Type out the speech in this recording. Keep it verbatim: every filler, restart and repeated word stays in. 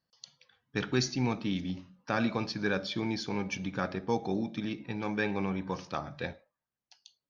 Per questi motivi, tali considerazioni sono giudicate poco utili e non vengono riportate.